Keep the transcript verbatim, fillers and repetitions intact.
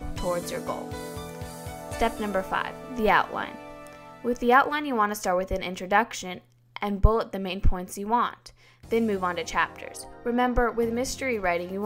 towards your goal. Step number five, the outline. With the outline, you want to start with an introduction and bullet the main points you want, then move on to chapters. Remember, with mystery writing, you